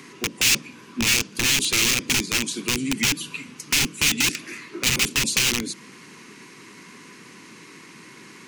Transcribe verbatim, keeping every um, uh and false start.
trouxe aí a prisão desses dois indivíduos que, foi dito, eram responsáveis